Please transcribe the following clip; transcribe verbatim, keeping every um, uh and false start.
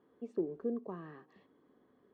ที่สูงขึ้นกว่า